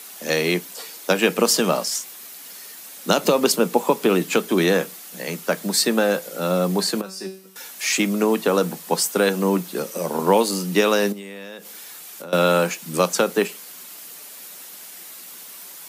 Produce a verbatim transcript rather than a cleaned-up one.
Hej. Takže prosím vás, na to, aby sme pochopili, čo tu je, hej, tak musíme, uh, musíme si všimnúť alebo postrehnúť rozdelenie uh, dvadsiatej